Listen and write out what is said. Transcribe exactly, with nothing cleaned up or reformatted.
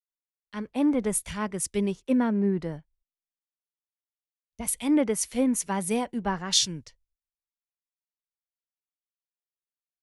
Am Ende des Tages bin ich immer müde. Das Ende des Films war sehr überraschend.